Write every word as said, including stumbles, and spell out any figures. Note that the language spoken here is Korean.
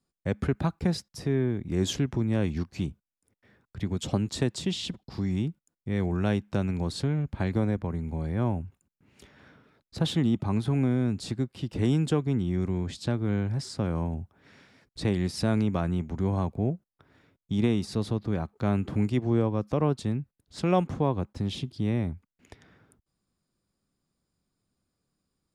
애플 팟캐스트 예술 분야 육 위, 그리고 전체 칠십구 위에 올라 있다는 것을 발견해 버린 거예요. 사실 이 방송은 지극히 개인적인 이유로 시작을 했어요. 제 일상이 많이 무료하고 일에 있어서도 약간 동기부여가 떨어진 슬럼프와 같은 시기에